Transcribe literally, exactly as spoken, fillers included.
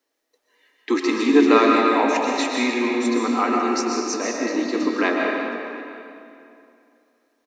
Durch die Niederlage im Aufstiegsspiel musste man allerdings in der zweiten Liga verbleiben.